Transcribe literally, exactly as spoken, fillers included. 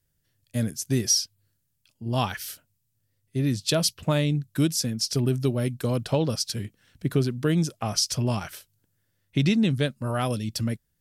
And it's this: life. It is just plain good sense to live the way God told us to, because it brings us to life. He didn't invent morality to make